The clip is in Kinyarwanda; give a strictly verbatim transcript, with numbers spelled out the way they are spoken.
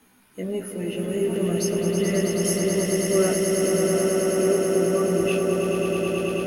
yamwifurije amahirwe masa mu byo yari yahisemo gukora nyuma yo kuva mu ishuri